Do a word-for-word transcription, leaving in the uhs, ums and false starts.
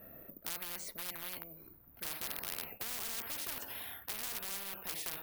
obvious win-win for the family. Well, and our patients, I had one patient